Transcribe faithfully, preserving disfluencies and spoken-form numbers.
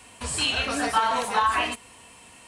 Sige sa bagong bahay.